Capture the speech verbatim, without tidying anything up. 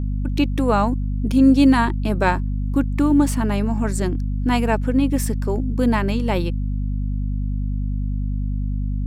कुटिट्टुआव धींगिना एबा गुट्टू मोसानाय महरजों नायग्राफोरनि गोसोखौ बोनानै लायो।